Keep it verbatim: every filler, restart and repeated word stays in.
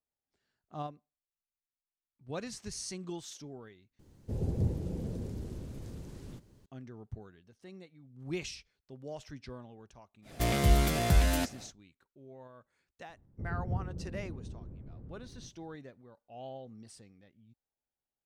Um, what is the single story underreported? The thing that you wish the Wall Street Journal were talking about this week, or that Marijuana Today was talking about? What is the story that we're all missing that you